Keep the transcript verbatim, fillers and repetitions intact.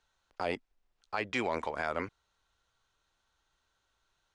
I, I do, Uncle Adam.